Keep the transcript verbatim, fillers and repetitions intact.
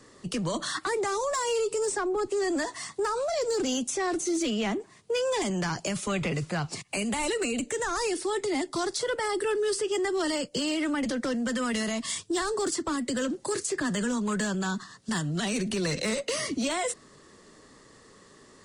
ുമ്പോ ആ ഡൗൺ ആയിരിക്കുന്ന സംഭവത്തിൽ നിന്ന് നമ്മൾ ഇന്ന് റീചാർജ് ചെയ്യാൻ നിങ്ങൾ എന്താ എഫേർട്ട് എടുക്കുക? എന്തായാലും എടുക്കുന്ന ആ എഫേർട്ടിന് കുറച്ചൊരു ബാക്ക്ഗ്രൗണ്ട് മ്യൂസിക് എന്ന പോലെ ഏഴ് മണി തൊട്ട് ഒൻപത് മണി വരെ ഞാൻ കുറച്ച് പാട്ടുകളും കുറച്ച് കഥകളും അങ്ങോട്ട് തന്നാ നന്നായിരിക്കില്ലേ? യെസ്.